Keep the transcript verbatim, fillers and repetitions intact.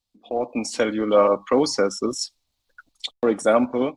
important cellular processes. For example,